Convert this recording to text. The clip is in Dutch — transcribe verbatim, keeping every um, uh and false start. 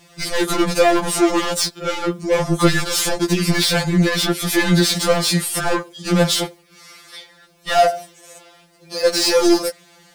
Ik weet dat het allemaal voorraad, uh, maar hoe kan je dus van betekenis zijn in deze vervelende situatie voor je mensen? Ja, het is heel